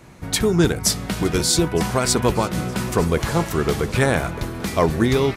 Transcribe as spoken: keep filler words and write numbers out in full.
Two minutes with a simple press of a button from the comfort of the cab. A real